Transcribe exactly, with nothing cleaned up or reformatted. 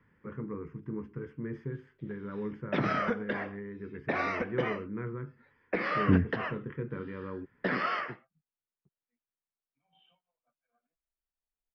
por ejemplo, de los últimos tres meses de la bolsa de, yo que sé, de Nueva York o el Nasdaq, pues esa estrategia te habría dado